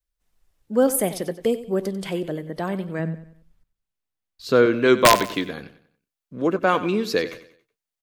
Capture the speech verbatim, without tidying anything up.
We'll sit at the big wooden table in the dining room. So no barbecue then? What about music?